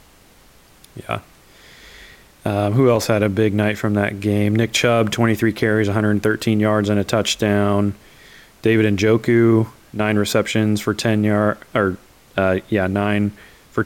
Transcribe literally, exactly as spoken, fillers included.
Yeah. Um, who else had a big night from that game? Nick Chubb, twenty-three carries, one hundred thirteen yards and a touchdown. David Njoku, nine receptions for ten yards, or uh, yeah, nine for